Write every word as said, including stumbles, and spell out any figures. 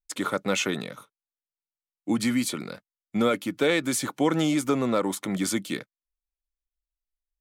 отношениях. Удивительно, но о Китае до сих пор не издано на русском языке.